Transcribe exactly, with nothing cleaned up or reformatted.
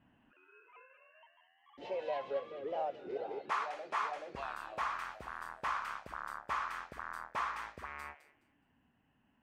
Kill every blood, blood, blood.